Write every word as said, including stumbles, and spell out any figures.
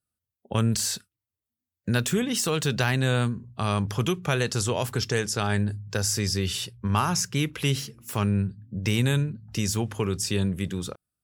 Und natürlich sollte deine äh, Produktpalette so aufgestellt sein, dass sie sich maßgeblich von denen, die so produzieren, wie du es